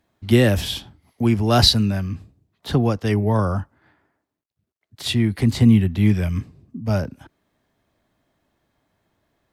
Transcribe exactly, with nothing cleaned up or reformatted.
gifts, we've lessened them to what they were to continue to do them. But